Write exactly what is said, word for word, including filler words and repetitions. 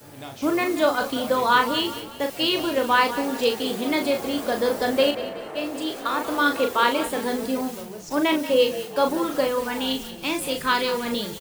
हुननि जो अक़ीदो आहे त के बि रिवायतूं जेकी हिन जेतिरी क़दुरु कंदे कंहिंजी आत्मा खे पाले सघनि थियूं उन्हनि खे क़बूल कयो वञे ऐं सेखारियो वञे।